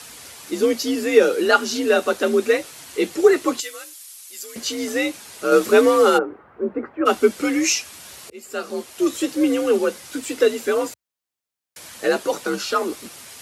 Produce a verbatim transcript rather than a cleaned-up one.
Ils ont utilisé euh, l'argile, la pâte à modeler. Et pour les Pokémon, ils ont utilisé euh, vraiment un, une texture un peu peluche. Et ça rend tout de suite mignon et on voit tout de suite la différence. Elle apporte un charme